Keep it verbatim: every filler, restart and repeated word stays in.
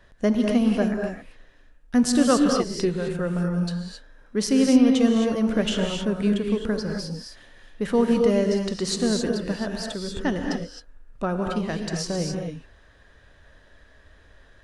Then he came back, and stood opposite to her for a moment, receiving the general impression of her beautiful presence, before he dared to disturb it, perhaps to repel it, by what he had to say.